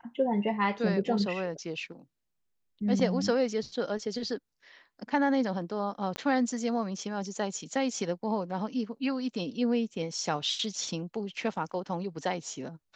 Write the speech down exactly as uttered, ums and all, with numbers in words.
就感觉还挺不对，无正所谓的式的。结束，而且无所嗯谓的结束，而且就是呃看到那种很多呃突然之间莫名其妙就在一起，在一起了过后，然后一又一点因为一点小事情不缺乏沟通又不在一起了。